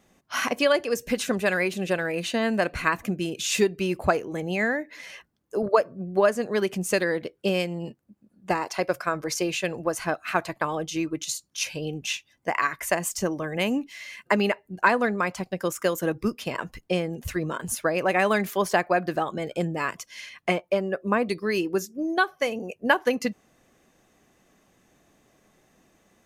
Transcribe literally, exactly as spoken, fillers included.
I feel like it was pitched from generation to generation that a path can be, should be quite linear. What wasn't really considered in that type of conversation was how, how technology would just change the access to learning. I mean, I learned my technical skills at a boot camp in three months, right? Like I learned full stack web development in that. And, and my degree was nothing, nothing to